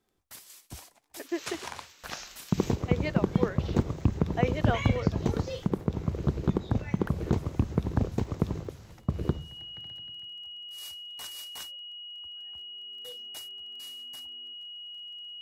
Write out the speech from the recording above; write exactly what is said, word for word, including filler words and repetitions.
I hit a horse. I hit a horse.